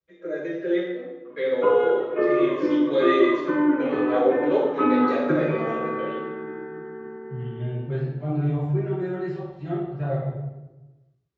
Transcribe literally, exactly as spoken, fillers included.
detrás del teléfono, pero eh, sí puedes como a otro enganchártela y dejártela meter ahí. Mm, pues cuando yo fui no me dieron esa opción, o sea,